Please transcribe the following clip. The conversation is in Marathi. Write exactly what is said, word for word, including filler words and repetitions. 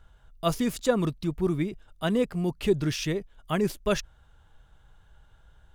असिफच्या मृत्यूपूर्वी अनेक मुख्य दृश्ये आणि स्पष्ट